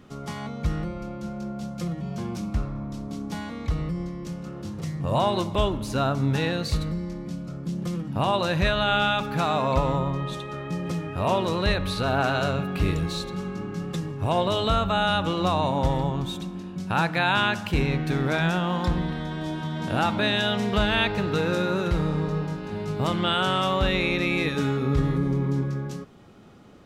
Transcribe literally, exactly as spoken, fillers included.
All the boats I've missed, all the hell I've caused, all the lips I've kissed, all the love I've lost. I got kicked around, I've been black and blue on my way to you.